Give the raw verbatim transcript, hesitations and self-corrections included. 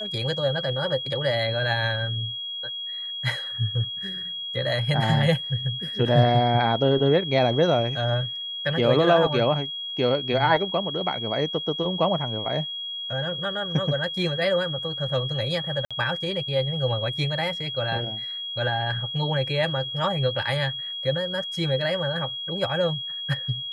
nói chuyện với tôi là nó toàn nói về cái chủ đề gọi là chủ đề À, hentai á. chủ đề à, tôi tôi biết, nghe là biết rồi. Ờ, tao nói Kiểu chuyện lâu với nó lâu thôi. kiểu kiểu Ừ. kiểu ai cũng có một đứa bạn kiểu vậy, tôi tôi tôi cũng có một thằng kiểu vậy. Ờ, nó nó nó nó gọi nó chuyên về cái luôn á, mà tôi thường thường tôi nghĩ nha, theo tôi đọc báo chí này kia, những người mà gọi chuyên cái đấy sẽ gọi là Ừ. gọi là học ngu này kia, mà nói thì ngược lại nha, kiểu nó nó chuyên về cái đấy mà nó học đúng giỏi luôn.